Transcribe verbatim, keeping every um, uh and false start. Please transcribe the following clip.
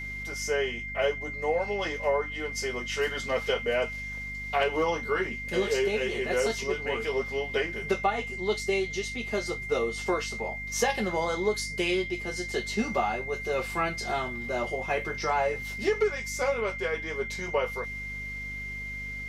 to say, I would normally argue and say, like, Schrader's not that bad. I will agree. It looks it, dated. It, it That's such a good make word. It look a little dated. The bike looks dated just because of those, first of all. Second of all, it looks dated because it's a two by with the front, um, the whole hyperdrive. You've been excited about the idea of a two by front.